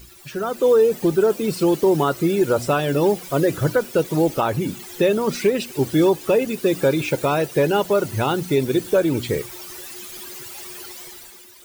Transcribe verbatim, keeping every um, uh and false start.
નિષ્ણાતો એ કુદરતી સ્ત્રોતોમાંથી રસાયણો અને ઘટક તત્વો કાઢી તેનો શ્રેષ્ઠ ઉપયોગ કઈ રીતે કરી શકાય તેના પર ધ્યાન કેન્દ્રિત કર્યું છે.